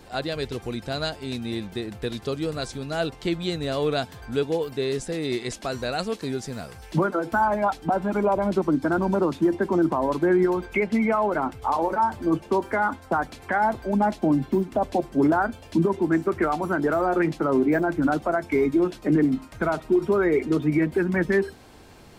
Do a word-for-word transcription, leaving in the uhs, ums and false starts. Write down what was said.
área metropolitana en el de, territorio nacional. ¿Qué viene ahora luego de ese espaldarazo que dio el Senado? Bueno, esta área va a ser el área metropolitana número siete con el favor de Dios. ¿Qué sigue ahora? Ahora nos toca sacar una consulta popular, un documento que vamos a enviar a la Registraduría Nacional para que ellos en el transcurso de los siguientes meses